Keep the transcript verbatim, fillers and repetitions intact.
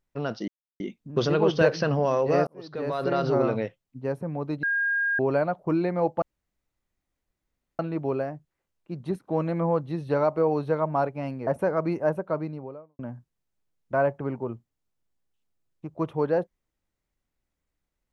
करना चाहिए, कुछ ना देखो कुछ तो ज- एक्शन हुआ होगा, जैसे उसके बाद जैसे राजू को हाँ, लगे। जैसे मोदी जी बोला है ना, खुले में ओपनली बोला है कि जिस कोने में हो, जिस जगह पे हो, उस जगह मार के आएंगे। ऐसा कभी ऐसा कभी नहीं बोला उन्होंने, डायरेक्ट बिल्कुल, कि कुछ हो जाए